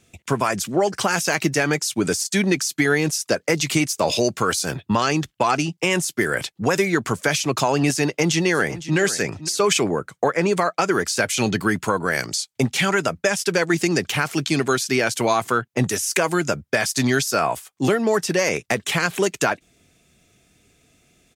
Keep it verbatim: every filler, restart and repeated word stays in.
provides world-class academics with a student experience that educates the whole person, mind, body, and spirit. Whether your professional calling is in engineering, engineering, nursing, social work, or any of our other exceptional degree programs, encounter the best of everything that Catholic University has to offer and discover the best in yourself. Learn more today at catholic dot